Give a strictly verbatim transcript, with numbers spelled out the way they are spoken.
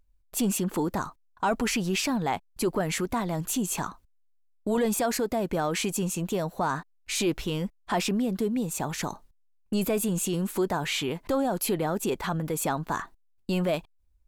进行辅导，而不是一上来就灌输大量技巧。无论销售代表是进行电话、视频还是面对面销售，你在进行辅导时都要去了解他们的想法，因为